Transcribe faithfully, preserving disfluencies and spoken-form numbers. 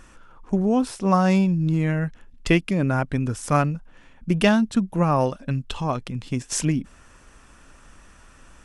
who was lying near taking a nap in the sun, began to growl and talk in his sleep.